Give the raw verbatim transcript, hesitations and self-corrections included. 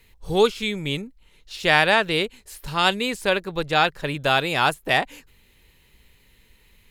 हो Chi Minh शैह्‌रै दे स्थानी सड़क-बजार खरीदारें आस्तै